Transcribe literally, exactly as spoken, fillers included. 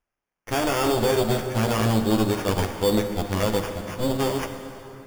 Keine Ahnung, wer du bist, keine Ahnung, wo du bist, aber ich freue mich total, dass du zuhörst.